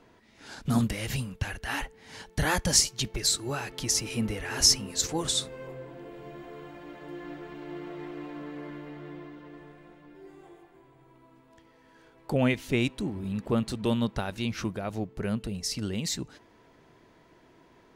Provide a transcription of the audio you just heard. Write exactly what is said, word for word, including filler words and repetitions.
Não devem tardar. Trata-se de pessoa que se renderá sem esforço. Com efeito, enquanto Dona Otávia enxugava o pranto em silêncio,